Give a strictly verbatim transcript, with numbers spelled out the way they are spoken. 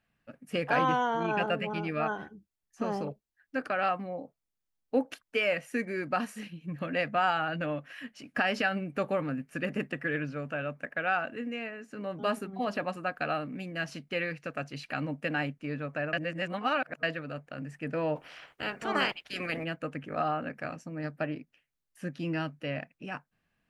正解です。言い方的には。まあまあ、そうそう。はい、だからもう、起きてすぐバスに乗れば、あの、会社のところまで連れてってくれる状態だったから、でね、そのバスもシャバスだから、みんな知ってる人たちしか乗ってないっていう状態だったんで、ね、まだ大丈夫だったんですけど、都内に勤務になった時は、なんか、そのやっぱり通勤があって、いや、